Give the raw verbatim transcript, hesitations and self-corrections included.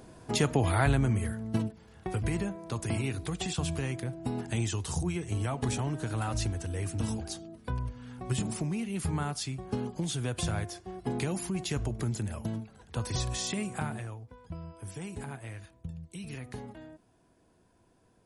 Chapel Haarlemmermeer. We bidden dat de Heere tot je zal spreken en je zult groeien in jouw persoonlijke relatie met de levende God. Bezoek voor meer informatie onze website calvary chapel punt n l. Dat is C A L V A R Y